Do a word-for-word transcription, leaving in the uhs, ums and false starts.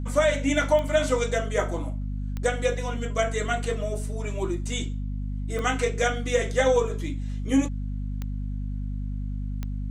fay dina conference ko Gambia kono Gambia dingol mi bante manke mo fuuri ngoluti e manke Gambia jawoluti ñun